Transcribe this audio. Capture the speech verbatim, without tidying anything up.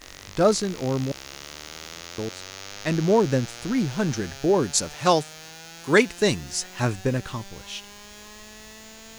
dozen or more and more than three hundred boards of health, great things have been accomplished.